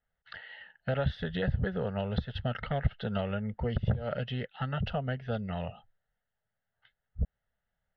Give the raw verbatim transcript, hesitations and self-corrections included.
Yr astudiaeth wyddonol o sut mae'r corff dynol yn gweithio ydy anatomeg ddynol.